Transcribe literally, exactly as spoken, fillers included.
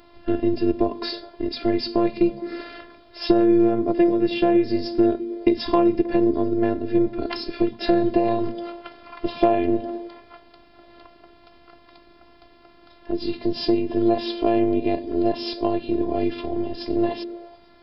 uh, into the box. It's very spiky. So um, I think what this shows is that it's highly dependent on the amount of inputs. If I turn down the phone, as you can see, the less foam we get, the less spiky the waveform is, the less